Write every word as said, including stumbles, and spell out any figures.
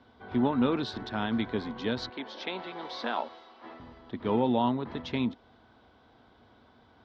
He won't notice in time because he just keeps changing himself to go along with the change.